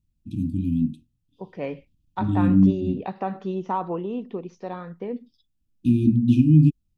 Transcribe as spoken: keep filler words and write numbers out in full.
tranquillamente. Ok. Ha tanti, Ehm, ha tanti tavoli il tuo ristorante? E diciamo che